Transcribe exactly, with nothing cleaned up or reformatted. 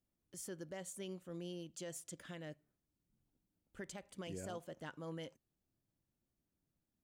So the best thing for me, just to kind of protect myself yeah. at that moment,